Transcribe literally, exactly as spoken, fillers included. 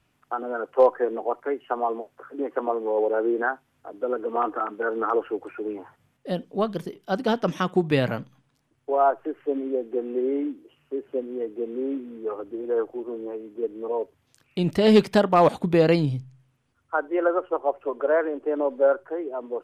anagana tookay noqotay shamal shamal waraabina dalaga maanta aan beerna halusoo ku sugan yahay een waa gartay adiga hadda maxaa ku beeran waa sisan iyo galey sisan iyo galey iyo hadii ilaahay ku runyahay geed mirood intee hektar baa wax ku beeran yihiin hadii laga soo qabto gareer intee noo beertay amba